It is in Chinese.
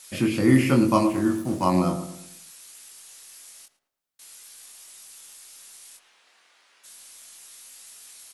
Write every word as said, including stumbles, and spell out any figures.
是谁是胜方，谁是负方呢？